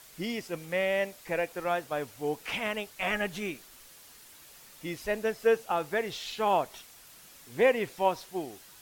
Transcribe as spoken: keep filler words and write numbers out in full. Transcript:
He is a man characterized by volcanic energy. His sentences are very short, very forceful,